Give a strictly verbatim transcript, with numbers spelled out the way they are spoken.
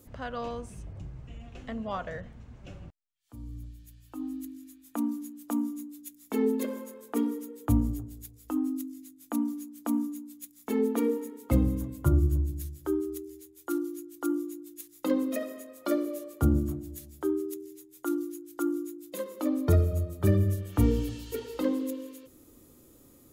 puddles, and water.